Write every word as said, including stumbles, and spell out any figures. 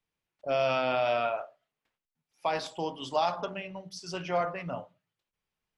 Uh, faz todos lá, também não precisa de ordem, não.